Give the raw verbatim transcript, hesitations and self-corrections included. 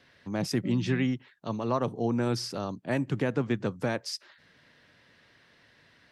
massive mm-hmm. injury, um, a lot of owners, um, and together with the vets,